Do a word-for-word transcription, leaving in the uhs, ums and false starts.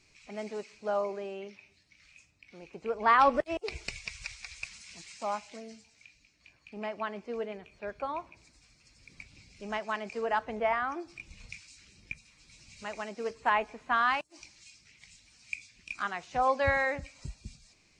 and then do it slowly. And we could do it loudly and softly. You might want to do it in a circle. You might want to do it up and down. You might want to do it side to side, on our shoulders,